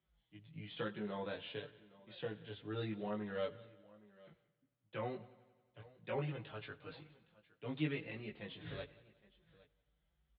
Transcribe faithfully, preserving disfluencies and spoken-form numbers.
You you start doing all that shit. You start just really warming her up. Don't don't even touch her pussy. Don't give it any attention for like